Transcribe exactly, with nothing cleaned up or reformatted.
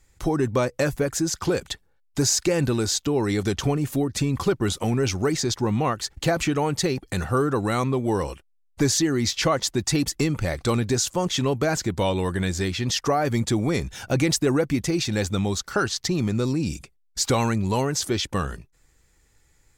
Ported by F X's Clipped, the scandalous story of the twenty fourteen Clippers owner's racist remarks captured on tape and heard around the world. The series charts the tape's impact on a dysfunctional basketball organization striving to win against their reputation as the most cursed team in the league. Starring Lawrence Fishburne.